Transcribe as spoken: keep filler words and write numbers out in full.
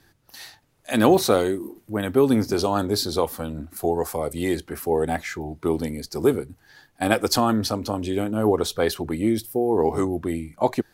And also, when a building is designed, this is often four or five years before an actual building is delivered. And at the time, sometimes you don't know what a space will be used for or who will be occupied.